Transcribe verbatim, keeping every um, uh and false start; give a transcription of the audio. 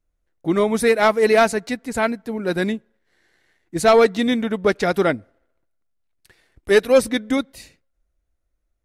Kunoo Museedhaaf Eliyaas achitti isaanitti mul'atanii isaa wajjiniin dudubbachaa turan. Phexros gidduutti